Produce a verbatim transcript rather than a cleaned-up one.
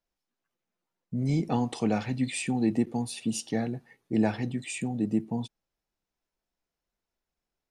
Ni entre la réduction des dépenses fiscales et la réduction des dépenses de fonctionnement.